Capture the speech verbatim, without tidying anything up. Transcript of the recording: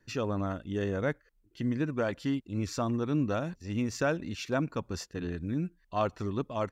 dış alana yayarak kim bilir belki insanların da zihinsel işlem kapasitelerinin artırılıp art